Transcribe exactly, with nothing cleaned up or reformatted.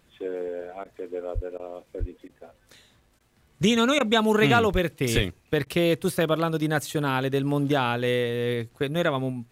c'è anche della, della felicità. Dino, noi abbiamo un regalo mm, per te, sì. perché tu stai parlando di nazionale, del mondiale, noi eravamo